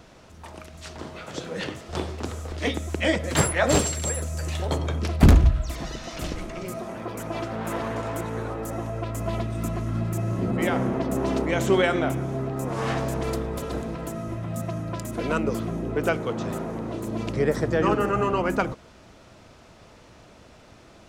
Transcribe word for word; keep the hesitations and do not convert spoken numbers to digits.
Hey, hey, hey, Vía, Vía, sube, anda. Fernando, vete al coche. ¿Quieres que te ayude? No, no, no, no, no, vete al coche.